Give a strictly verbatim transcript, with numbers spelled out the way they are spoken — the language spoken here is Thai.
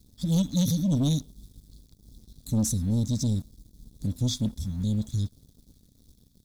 แล้วแล้วเขาก็บอกว่าคุณสามารถที่จะเป็นโค้ชวิทย์ผมได้ไหมครับ